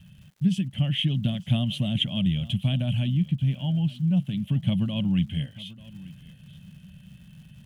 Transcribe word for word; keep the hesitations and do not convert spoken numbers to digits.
Visit carshield.com slash audio to find out how you can pay almost nothing for covered auto repairs.